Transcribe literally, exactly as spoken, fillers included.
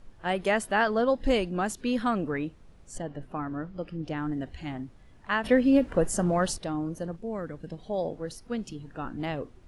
"I guess that little pig must be hungry," said the farmer, looking down in the pen, after he had put some more stones and a board over the hole where Squinty had gotten out.